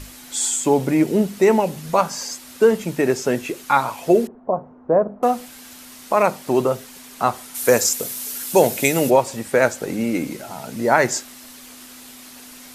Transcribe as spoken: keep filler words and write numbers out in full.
sobre um tema bastante interessante, a roupa certa para toda a festa. Bom, quem não gosta de festa, e aliás,